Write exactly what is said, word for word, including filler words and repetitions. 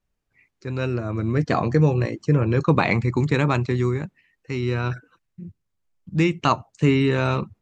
cho nên là mình mới chọn cái môn này, chứ mà nếu có bạn thì cũng chơi đá banh cho vui á. Thì ờ, đi tập thì ờ,